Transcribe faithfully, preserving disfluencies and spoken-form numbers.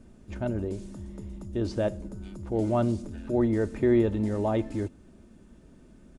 Trinity is that for one four-year period in your life, you're